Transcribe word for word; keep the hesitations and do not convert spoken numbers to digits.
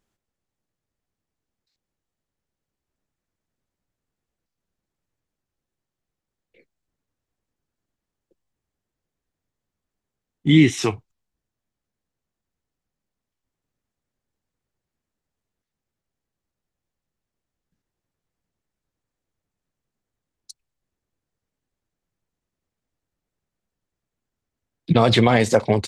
Isso. Não, demais da conta.